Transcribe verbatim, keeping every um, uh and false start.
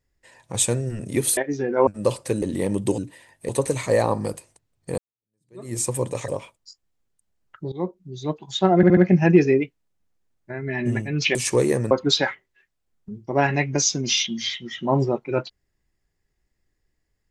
عشان يفصل يعني زي دوت. من ضغط ال- يعني من الضغط ضغوطات الحياة عامة. يعني بالنسبة لي السفر ده حاجة راحة. بالظبط بالظبط، خصوصا اماكن هاديه زي دي، فاهم يعني مم. مكان شوية من له سحر. طبعا هناك بس مش مش مش منظر كده